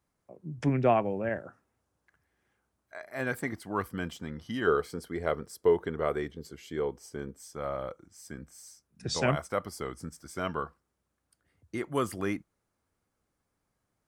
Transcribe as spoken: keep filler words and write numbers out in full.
boondoggle there. And I think it's worth mentioning here, since we haven't spoken about Agents of S H I E L D since uh, since December. the last episode, since December. It was late